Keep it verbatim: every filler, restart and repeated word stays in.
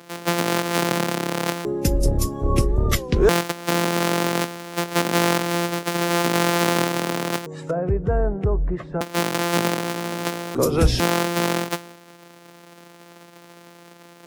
Stai ridendo chissà cosa